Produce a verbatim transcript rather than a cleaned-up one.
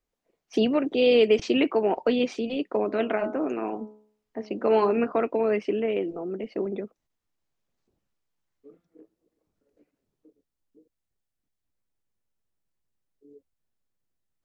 Sí, porque decirle como, oye Siri, como todo el rato, no. Así como es mejor como decirle el nombre, según yo.